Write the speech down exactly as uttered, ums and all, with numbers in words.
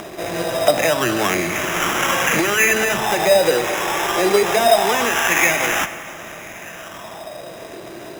of everyone. We're in this together, and we've got to win it together.